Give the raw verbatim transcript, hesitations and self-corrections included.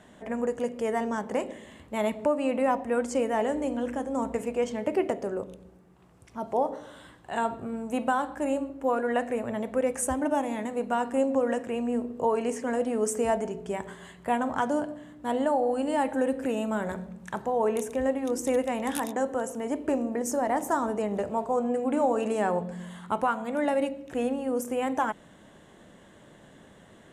ബട്ടണും കൂടി ക്ലിക്ക് ചെയ്താൽ മാത്രമേ ഞാൻ എപ്പോൾ വീഡിയോ അപ്ലോഡ് ചെയ്താലും നിങ്ങൾക്കത് നോട്ടിഫിക്കേഷനായിട്ട് കിട്ടത്തുള്ളൂ. അപ്പോൾ വിഭാ ക്രീം പോലുള്ള ക്രീം, ഞാനിപ്പോൾ ഒരു എക്സാമ്പിൾ പറയുകയാണ്, വിഭാ ക്രീം പോലുള്ള ക്രീം യൂ ഓയിലി സ്കിന്നുള്ളവർ യൂസ് ചെയ്യാതിരിക്കുക. കാരണം അത് നല്ല ഓയിലി ആയിട്ടുള്ളൊരു ക്രീമാണ്. അപ്പോൾ ഓയിലി സ്കിന്നുള്ളവർ യൂസ് ചെയ്ത് കഴിഞ്ഞാൽ ഹൺഡ്രഡ് പെർസെൻറ്റേജ് പിമ്പിൾസ് വരാൻ സാധ്യതയുണ്ട്, മുഖം ഒന്നും കൂടി ഓയിലി ആവും. അപ്പോൾ അങ്ങനെയുള്ളവർ ക്രീം യൂസ് ചെയ്യാൻ താ